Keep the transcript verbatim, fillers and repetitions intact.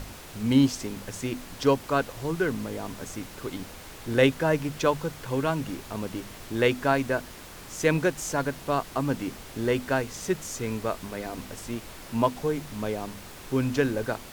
ꯃꯤꯁꯤꯡ ꯑꯁꯤ job card holder ꯃꯌꯥꯝ ꯑꯁꯤ ꯊꯣꯛꯏ꯫ ꯂꯩꯀꯥꯏꯒꯤ ꯆꯥꯎꯈꯠ ꯊꯧꯔꯥꯡꯒꯤ ꯑꯃꯗꯤ ꯂꯩꯀꯥꯏꯗ ꯁꯦꯝꯒꯠ ꯁꯥꯒꯠꯄ ꯑꯃꯗꯤ ꯂꯩꯀꯥꯏ ꯁꯤꯠ ꯁꯦꯡꯕ ꯃꯌꯥꯝ ꯑꯁꯤ ꯃꯈꯣꯏ ꯃꯌꯥꯝ ꯄꯨꯟꯖꯜꯂꯒ